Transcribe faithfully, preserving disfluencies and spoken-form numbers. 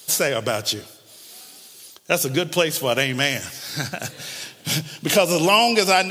say about you. That's a good place for an amen. Because as long as I,